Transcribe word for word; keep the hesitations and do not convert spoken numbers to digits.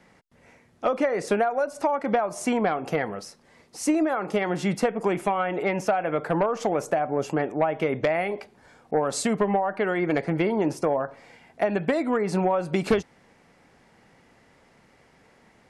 Okay, so now let's talk about C-mount cameras. C-mount cameras you typically find inside of a commercial establishment like a bank or a supermarket or even a convenience store. And the big reason was because